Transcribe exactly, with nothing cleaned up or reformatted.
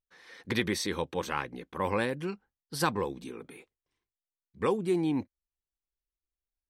Kdyby si ho pořádně prohlédl, zabloudil by. Blouděním